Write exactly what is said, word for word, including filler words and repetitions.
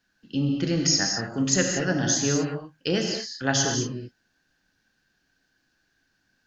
intrínsec al concepte de nació és la sobirania.